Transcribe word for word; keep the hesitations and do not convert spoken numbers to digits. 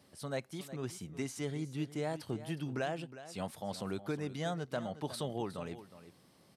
son actif, mais aussi des séries, du théâtre, du doublage. Si en France on le connaît bien, notamment pour son rôle dans les